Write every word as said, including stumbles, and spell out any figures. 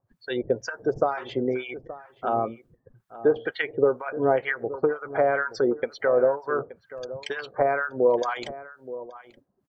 So you can set the size you need. Um, this particular button right here will clear the pattern so you can start over. This pattern will allow you